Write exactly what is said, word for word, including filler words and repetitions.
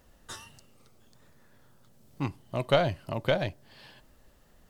Hmm. Okay. Okay.